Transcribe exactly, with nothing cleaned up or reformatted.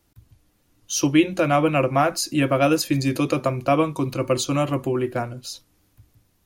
Sovint anaven armats i a vegades fins i tot atemptaven contra persones republicanes.